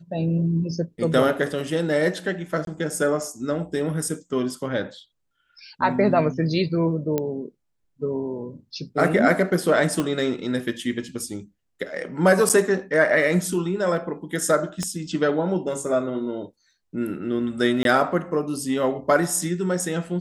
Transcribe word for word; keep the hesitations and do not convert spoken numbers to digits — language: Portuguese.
tem receptor Então é a bom. questão genética que faz com que as células não tenham receptores corretos. Ah, perdão, você Hum. diz do, do, do tipo Aqui, um. aqui a pessoa, a insulina in- inefetiva, tipo assim. Mas eu sei que a, a- a insulina, ela é pro- porque sabe que se tiver alguma mudança lá no, no, no- no D N A, pode produzir algo parecido, mas sem a